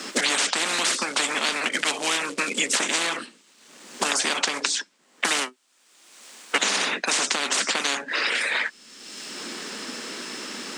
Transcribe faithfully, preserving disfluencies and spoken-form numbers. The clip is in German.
wir stehen mussten wegen einem überholenden I C E. Und man sich auch denkt, dass es da jetzt keine